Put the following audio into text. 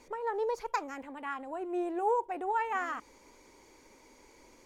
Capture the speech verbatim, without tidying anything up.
ไม่แล้วนี่ไม่ใช่แต่งงานธรรมดานะเว้ยมีลูกไปด้วยอ่ะ